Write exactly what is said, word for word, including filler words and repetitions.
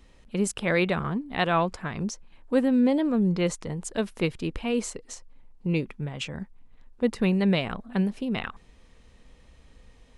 It is carried on at all times with a minimum distance of fifty paces, newt measure, between the male and the female.